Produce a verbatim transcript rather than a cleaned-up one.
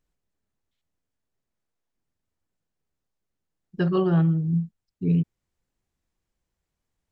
Tá rolando.